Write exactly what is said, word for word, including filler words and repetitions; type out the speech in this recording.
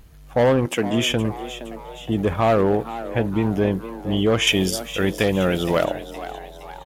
Following tradition, Hideharu had been the Miyoshi's retainer as well.